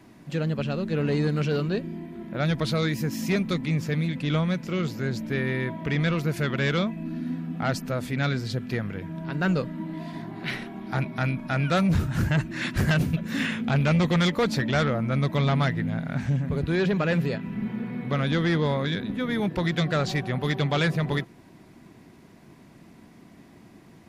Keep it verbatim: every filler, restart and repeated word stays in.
¿Yo el año pasado, que lo he leído en no sé dónde? El año pasado hice ciento quince mil kilómetros desde primeros de febrero hasta finales de septiembre. ¿Andando? An, an, andando andando con el coche, claro, andando con la máquina. Porque tú vives en Valencia. Bueno, yo vivo, yo, yo vivo un poquito en cada sitio, un poquito en Valencia, un poquito...